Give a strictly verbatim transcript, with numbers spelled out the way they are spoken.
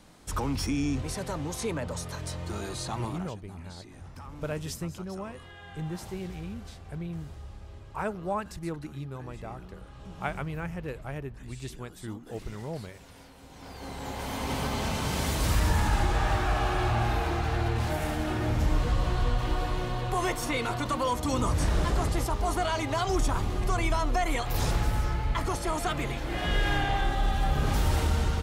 skončí. My se tam musíme dostat. To je samovražedná misie. But I just think, you know what? In this day and age, I mean, I want to be able to email my doctor. I, I mean, I had to, I had to, we just went through open enrollment. Povedzte im, ako to bolo v tú noc. Ako ste sa pozerali na muža, ktorý vám veril. Ako ste ho zabili.